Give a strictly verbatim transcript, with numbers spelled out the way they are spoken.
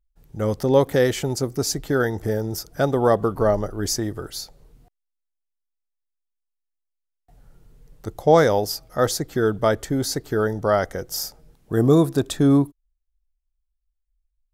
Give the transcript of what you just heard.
Note the locations of the securing pins and the rubber grommet receivers. The coils are secured by two securing brackets. Remove the two